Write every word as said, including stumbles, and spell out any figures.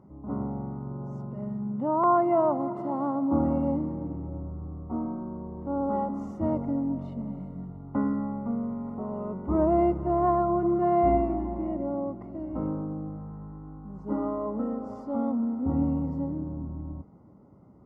Spend all your time waiting for that second chance, for a break that would make it okay. There's always some reason